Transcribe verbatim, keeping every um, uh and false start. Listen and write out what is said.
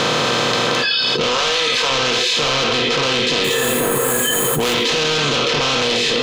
Light has uh, depleted. We turn the planet